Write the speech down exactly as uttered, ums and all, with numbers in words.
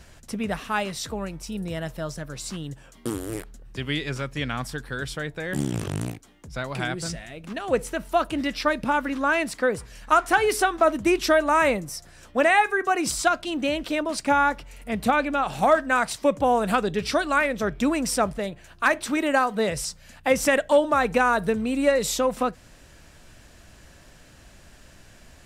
to be the highest scoring team the N F L's ever seen. Did we? Is that the announcer curse right there? Is that what Goose happened? Egg. No, it's the fucking Detroit Poverty Lions curse. I'll tell you something about the Detroit Lions. When everybody's sucking Dan Campbell's cock and talking about Hard Knocks football and how the Detroit Lions are doing something, I tweeted out this. I said, oh my God, the media is so fucking...